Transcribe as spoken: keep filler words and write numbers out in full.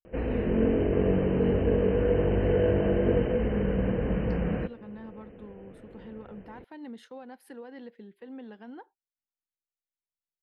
الواد اللي غناها برضو صوته حلو قوي. انت عارفه ان مش هو نفس الواد اللي في الفيلم اللي غنى؟